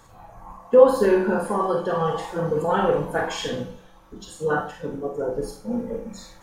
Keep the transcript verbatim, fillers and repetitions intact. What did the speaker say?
Also, her father died from the viral infection, which has left her mother despondent.